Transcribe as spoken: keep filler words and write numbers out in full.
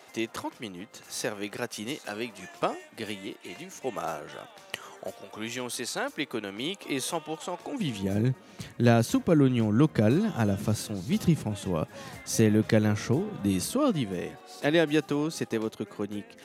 Tes trente minutes, servez gratiné avec du pain grillé et du fromage. En conclusion, c'est simple, économique et cent pour cent convivial. La soupe à l'oignon locale à la façon Vitry-François, c'est le câlin chaud des soirs d'hiver. Allez, à bientôt, c'était votre chronique